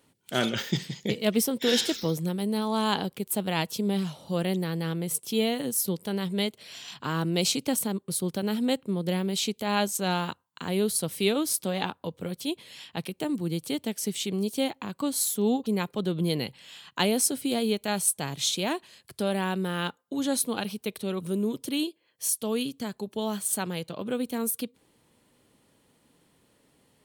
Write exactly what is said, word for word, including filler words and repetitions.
Áno. Ja by som tu ešte poznamenala, keď sa vrátime hore na námestie Sultan Ahmed a mešita Sultan Ahmed, modrá mešita s Ajou Sofiou stoja oproti a keď tam budete, tak si všimnite, ako sú napodobnené. Aja Sofia je tá staršia, ktorá má úžasnú architektúru. Vnútri stojí tá kupola sama, je to obrovitánsky